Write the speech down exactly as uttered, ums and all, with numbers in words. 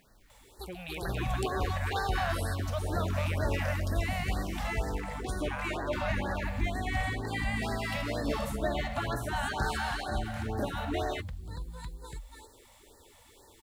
พรุ่งนี้มันไม่ได้นะ